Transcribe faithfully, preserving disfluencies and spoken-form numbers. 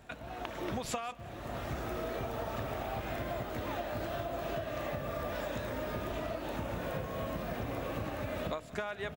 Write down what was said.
مصاب باسكال